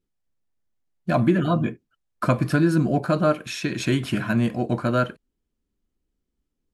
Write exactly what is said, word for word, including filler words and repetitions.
Ya bir de abi kapitalizm o kadar şey, şey ki hani o, o kadar